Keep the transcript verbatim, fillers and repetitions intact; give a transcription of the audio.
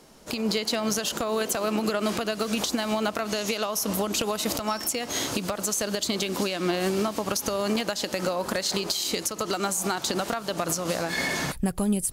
Dzieciom ze szkoły, całemu gronu pedagogicznemu, naprawdę wiele osób włączyło się w tą akcję i bardzo serdecznie dziękujemy. No po prostu nie da się tego określić, co to dla nas znaczy, naprawdę bardzo wiele. Na koniec